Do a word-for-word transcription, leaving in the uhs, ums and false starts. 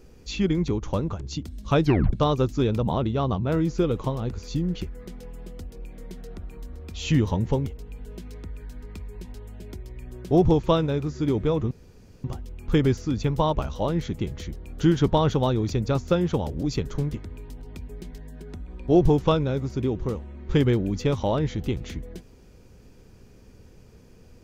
七零九传感器，还有搭载自研的马里亚纳 Mary Silicon X 芯片。续航方面 ，O P P O Find X 六标准版配备四千八百毫安时电池，支持八十瓦有线加三十瓦无线充电。O P P O Find X 六 Pro 配备五千毫安时电池。